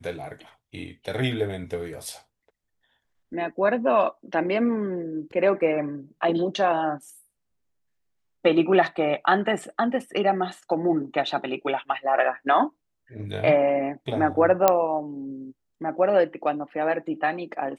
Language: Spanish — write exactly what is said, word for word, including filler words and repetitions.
larga y terriblemente odiosa. Me acuerdo, también creo que hay muchas películas que antes, antes era más común que haya películas más largas, ¿no? Ya, eh, claro. Me acuerdo, me acuerdo de cuando fui a ver Titanic al